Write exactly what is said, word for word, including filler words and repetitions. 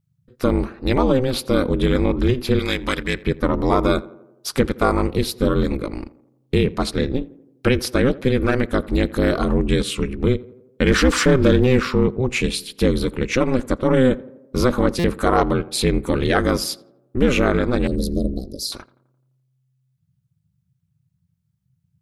Немалое место уделено длительной борьбе Питера Блада с капитаном Истерлингом, и последний предстает перед нами как некое орудие судьбы, решившее дальнейшую участь тех заключенных, которые, захватив корабль Синко-Льягас, бежали на нем из Барбадоса.